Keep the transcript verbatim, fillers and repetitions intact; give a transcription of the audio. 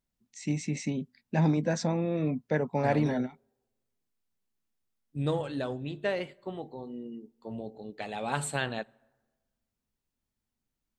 Sí, sí, sí. Las humitas son, pero con Ah, harina, ¿no? no. No, la humita es como con, como con calabaza, na-